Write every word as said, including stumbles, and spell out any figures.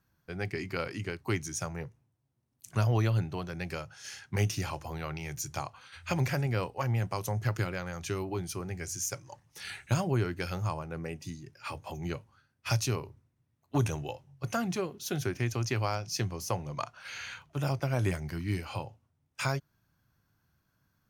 的那个一个一个柜子上面。然后我有很多的那个媒体好朋友，你也知道，他们看那个外面的包装漂漂亮亮，就会问说那个是什么。然后我有一个很好玩的媒体好朋友，他就问了我，我当然就顺水推舟借花献佛送了嘛。不到大概两个月后，他